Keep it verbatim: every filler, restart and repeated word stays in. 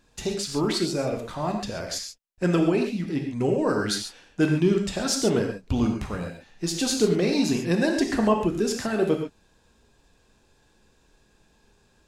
takes verses out of context, and the way he ignores the New Testament blueprint is just amazing. And then to come up with this kind of a